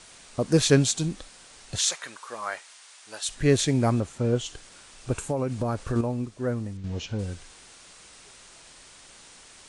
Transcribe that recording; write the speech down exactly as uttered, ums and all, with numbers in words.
At this instant, a second cry, less piercing than the first, but followed by prolonged groaning, was heard.